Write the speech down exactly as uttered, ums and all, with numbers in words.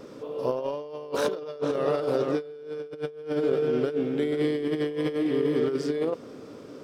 آخر العهد مني لزيارة